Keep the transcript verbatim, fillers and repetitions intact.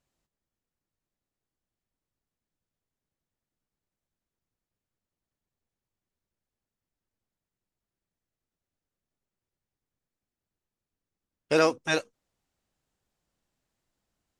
Pero, pero,